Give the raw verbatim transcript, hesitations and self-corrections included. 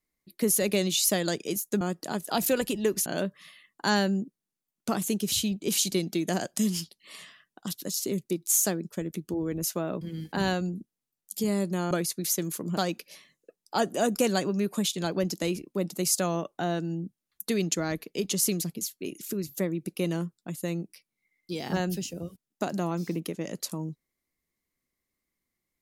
because again, as you say, like it's the I, I feel like it looks her, um, but I think if she if she didn't do that, then it would be so incredibly boring as well. Mm. Um, yeah, no, most we've seen from her. Like I, again, like when we were questioning, like when did they when did they start um, doing drag? It just seems like it's it feels very beginner. I think. Yeah, um, for sure. But no, I'm going to give it a tongue.